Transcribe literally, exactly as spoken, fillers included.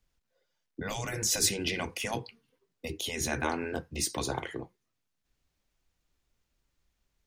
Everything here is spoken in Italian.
Laurens si inginocchiò e chiese ad Anne di sposarlo.